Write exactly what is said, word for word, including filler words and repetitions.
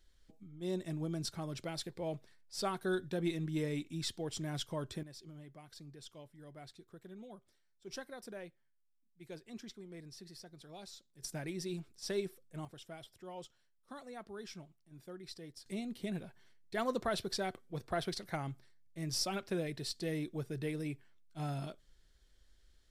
men and women's college basketball, soccer, W N B A, esports, NASCAR, tennis, M M A, boxing, disc golf, Eurobasket, cricket, and more. So check it out today because entries can be made in sixty seconds or less. It's that easy, safe, and offers fast withdrawals. Currently operational in thirty states and Canada. Download the PrizePicks app with prize picks dot com and sign up today to stay with the daily uh,